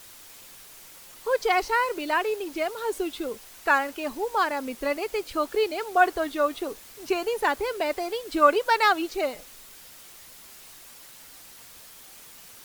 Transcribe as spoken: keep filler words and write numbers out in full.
હું ચેશાયર બિલાડીની જેમ હસું છું કારણ કે હું મારા મિત્રને તે છોકરીને મળતો જોઉં છું જેની સાથે મેં તેની જોડી બનાવી છે.